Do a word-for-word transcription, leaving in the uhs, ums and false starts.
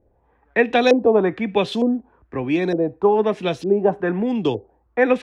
El talento del equipo azul proviene de todas las ligas del mundo, en los